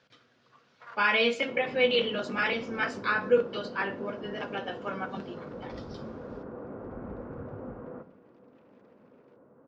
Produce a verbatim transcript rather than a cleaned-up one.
Parecen preferir los mares más abruptos al borde de la plataforma continental.